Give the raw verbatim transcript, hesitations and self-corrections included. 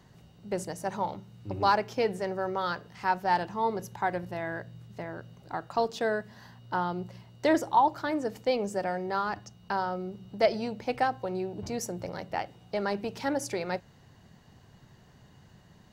business at home. Mm-hmm. A lot of kids in Vermont have that at home. It's part of their, their our culture. Um, there's all kinds of things that are not, um, that you pick up when you do something like that. It might be chemistry. It might